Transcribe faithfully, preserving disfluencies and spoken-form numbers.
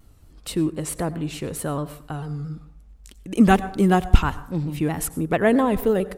to establish yourself um, in that in that path, mm-hmm. if you ask me. But right now, I feel like